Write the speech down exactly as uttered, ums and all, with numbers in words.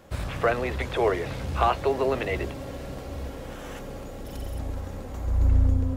Friendly's victorious. Hostiles eliminated.